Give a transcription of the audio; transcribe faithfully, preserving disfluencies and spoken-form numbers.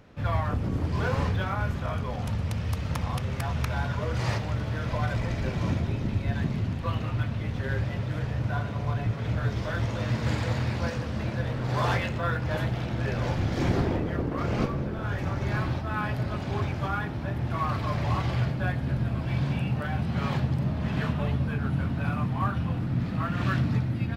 Car, Little John Tuggle. On the outside of the road, one of your quite a bit of them leaning in and running on the future into it inside of the one eight first first win. Play the season in Ryan Burke at Keyville. And you're running on tonight on the outside of the forty-five second car from Austin, Texas, and Lee Brasco. And your pole sitter comes out of Marshall, our number sixty-nine.